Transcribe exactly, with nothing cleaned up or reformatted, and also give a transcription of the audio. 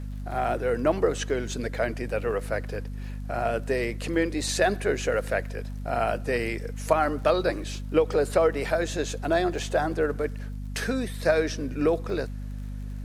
Uh, there are a number of schools in the county that are affected. Uh, the community centres are affected. Uh, the farm buildings, local authority houses, and I understand there are about two thousand local